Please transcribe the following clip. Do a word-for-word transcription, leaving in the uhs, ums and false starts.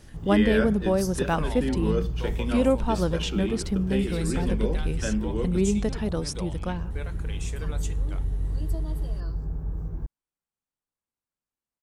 One day when the boy was about fifteen, Fyodor Pavlovich noticed him lingering by the bookcase and reading the titles through the glass.